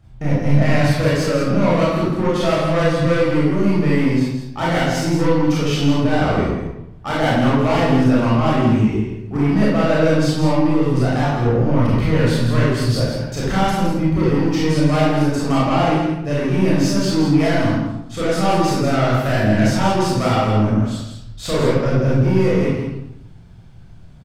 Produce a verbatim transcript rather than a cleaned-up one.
in, in aspects of, no, I cook pork chop, rice, gravy, and green beans, I got zero nutritional value. I got no vitamins that my body needed. What he meant by that eleven small meals was an apple, an orange, a carrot, some grapes, and such. To constantly be putting nutrients and vitamins into my body that again essentially we animal. So that's how we survive our fattening. That's how we survive our winners. So again,